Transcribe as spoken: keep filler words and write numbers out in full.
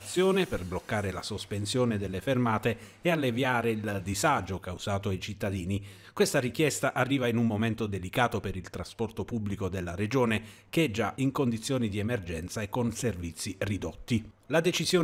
per bloccare la sospensione delle fermate e alleviare il disagio causato ai cittadini. Questa richiesta arriva in un momento delicato per il trasporto pubblico della regione, che è già in condizioni di emergenza e con servizi ridotti. La decisione